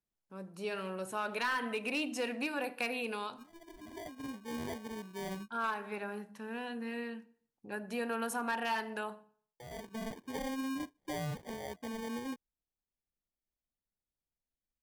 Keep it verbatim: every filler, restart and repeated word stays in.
Oddio, non lo so. Grande, grigio, erbivoro e carino. Nella grigio, nella grigio. Ah, è vero, ho detto... Oddio, non lo so, mi arrendo. Eh, beh, eh, eh,